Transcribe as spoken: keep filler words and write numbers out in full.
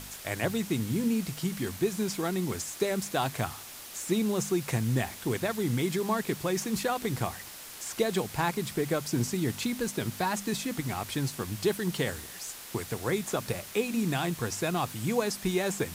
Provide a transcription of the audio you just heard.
and everything you need to keep your business running with Stamps dot com. Seamlessly connect with every major marketplace and shopping cart. Schedule package pickups and see your cheapest and fastest shipping options from different carriers, with the rates up to eighty-nine percent off U S P S and